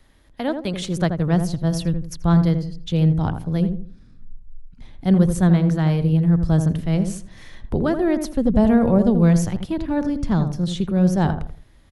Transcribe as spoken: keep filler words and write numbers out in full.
I don't think she's like the rest of us, responded Jane thoughtfully, and with some anxiety in her pleasant face. But whether it's for the better or the worse, I can't hardly tell till she grows up.